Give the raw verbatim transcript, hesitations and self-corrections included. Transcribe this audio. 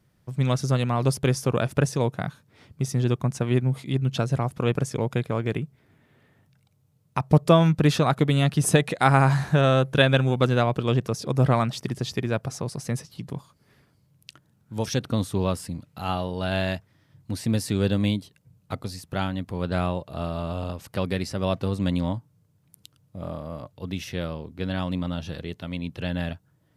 v minulej sezóne mal dosť priestoru aj v presilovkách. Myslím, že dokonca v jednu, jednu časť hral v prvej presilovke Calgary. A potom prišiel akoby nejaký sek a uh, tréner mu vôbec nedával príležitosť. Odohral len štyridsaťštyri zápasov z osemdesiatdva. Vo všetkom súhlasím, ale musíme si uvedomiť, ako si správne povedal, uh, v Calgary sa veľa toho zmenilo. Uh, odišiel generálny manažér, je tam iný tréner.